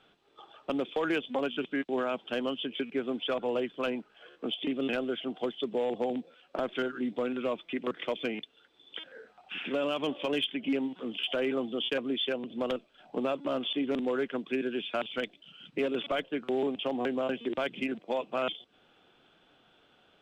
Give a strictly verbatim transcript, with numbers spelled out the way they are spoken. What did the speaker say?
And the furthest minutes before half time, Munster should give himself a lifeline when Stephen Henderson pushed the ball home after it rebounded off keeper Tuffy. Glenavon finished the game in style in the seventy-seventh minute when that man Stephen Murray completed his hat-trick. He had his back to goal and somehow managed to backheel pass